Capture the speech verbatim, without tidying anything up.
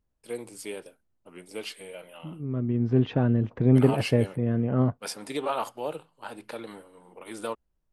ترند زياده، ما بينزلش يعني آه، ما بينزلش عن ما الترند بينهارش الاساسي جامد. يعني اه. بس لما تيجي بقى الاخبار، واحد يتكلم رئيس دوله